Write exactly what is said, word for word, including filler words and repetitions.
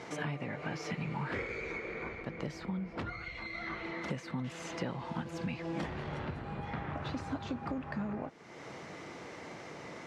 either of us anymore. But this one, this one still haunts me. She's such a good girl.